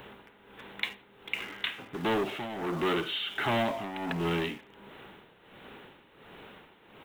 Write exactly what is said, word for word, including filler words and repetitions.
the bowl forward, but it's caught on the